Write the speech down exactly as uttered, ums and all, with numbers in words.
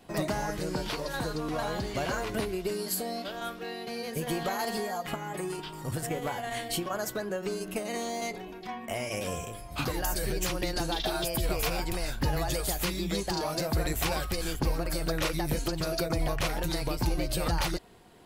एक ही बार किया पार्टी, उसके बाद she wanna spend the weekend. होने लगा टीनेज के एज में, घर वाले चाहते कि बेटा आगे फ्रंट पेज पे न्यूज़पेपर के बेटा पेपर छोड़ के बेटा घर में किसी ने छेड़ा